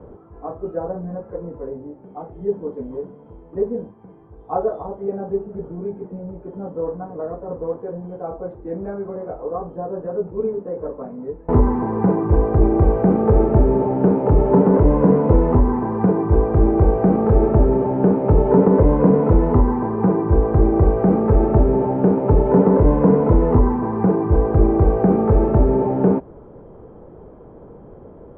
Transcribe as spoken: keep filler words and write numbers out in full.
आपको ज़्यादा मेहनत करनी पड़ेगी, आप ये सोचेंगे। लेकिन अगर आप ये ना देखें कि दूरी कितनी है, कितना दौड़ना है, लगातार दौड़ते रहेंगे तो आपका स्टेमिना भी बढ़ेगा और आप ज़्यादा से ज़्यादा दूरी भी तय कर पाएंगे।